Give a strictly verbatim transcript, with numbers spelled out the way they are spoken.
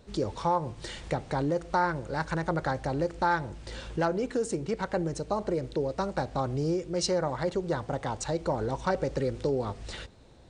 เกี่ยวข้องกับการเลือกตั้งและคณะกรรมการการเลือกตั้งเหล่านี้คือสิ่งที่พรรคการเมืองจะต้องเตรียมตัวตั้งแต่ตอนนี้ไม่ใช่รอให้ทุกอย่างประกาศใช้ก่อนแล้วค่อยไปเตรียมตัว